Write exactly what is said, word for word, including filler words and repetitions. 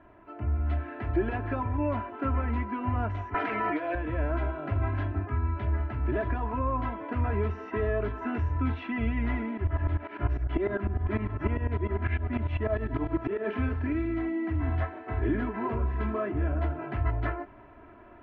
Для кого твои глазки горят, для кого твое сердце стучит, с кем ты делишь печаль, ну где же ты, любовь моя?